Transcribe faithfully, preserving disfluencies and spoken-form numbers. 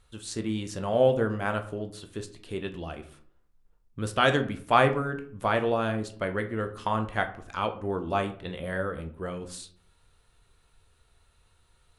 of cities and all their manifold sophisticated life must either be fibered, vitalized by regular contact with outdoor light and air and growths,